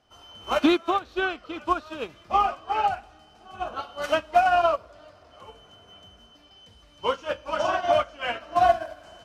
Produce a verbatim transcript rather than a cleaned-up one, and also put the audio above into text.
Keep pushing, keep pushing. Push, push. Let's go. Push it, push it, push it.